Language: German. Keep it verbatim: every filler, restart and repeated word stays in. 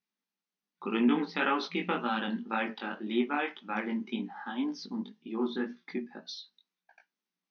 Gründungsherausgeber waren Walter Lewald, Valentin Heinz und Joseph Cüppers.